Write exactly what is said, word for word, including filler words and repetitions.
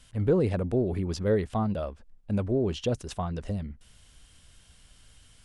And Billy had a bull he was very fond of, and the bull was just as fond of him.